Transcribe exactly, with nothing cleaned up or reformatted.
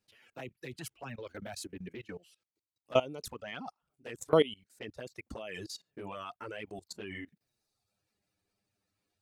they, they're just playing like a massive individuals. Uh, and that's what they are. They're three fantastic players who are unable to